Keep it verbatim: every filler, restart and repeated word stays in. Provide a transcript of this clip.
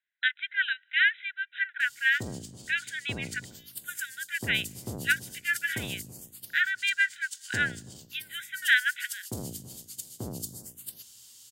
आथिखालाव गासैबो फानग्राफ्रा गावसोरनि बेसादखौ फोसावनो थाखाय लाउडस्पिकार बाहायो आरो बे बाथ्राखौ आं इन्जुरसिम लाना थाङो।